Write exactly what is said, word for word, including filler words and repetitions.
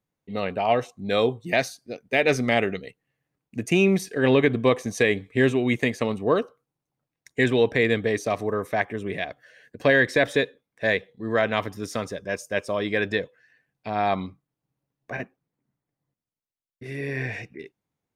million dollars? No, yes. That doesn't matter to me. The teams are going to look at the books and say, here's what we think someone's worth. Here's what we'll pay them based off whatever factors we have. The player accepts it. Hey, we're riding off into the sunset. That's that's all you got to do. Um, but yeah, it,